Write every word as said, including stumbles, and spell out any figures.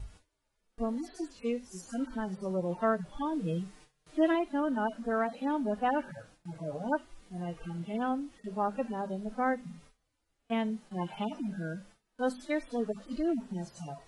Well, Missus Jukes is sometimes a little hard upon me, yet I know not where I am without her. I go up, and I come down to walk about in the garden, and, not having her, know scarcely what to do with myself.